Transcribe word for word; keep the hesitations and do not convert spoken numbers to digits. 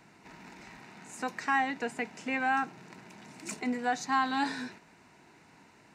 so kalt, dass der Kleber in dieser Schale